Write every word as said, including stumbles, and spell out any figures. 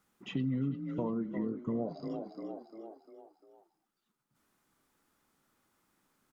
Continue toward your goal.